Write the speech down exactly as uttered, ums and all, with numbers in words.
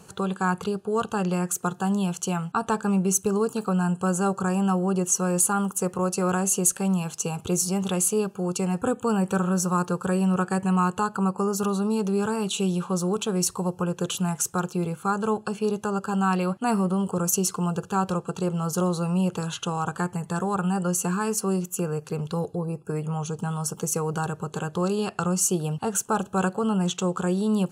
только три порта для экспорта нефти. Атаками беспилотников на эн пэ зэ Украина вводит свои санкции против російської нефті. Президент Росії Путін припинить тероризувати Україну ракетними атаками, коли зрозуміє дві речі. Їх озвучив військово-політичний експерт Юрій Федоров в ефірі телеканалів. На його думку, російському диктатору потрібно зрозуміти, що ракетний терор не досягає своїх цілей. Крім того, у відповідь можуть наноситися удари по території Росії. Експерт переконаний, що Україні